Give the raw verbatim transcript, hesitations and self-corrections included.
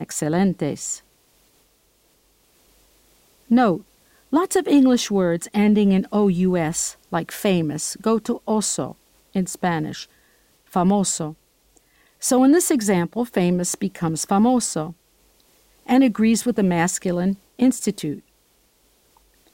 excelentes. Note, lots of English words ending in O U S, like famous, go to oso in Spanish, famoso. So in this example, famous becomes famoso and agrees with the masculine institute.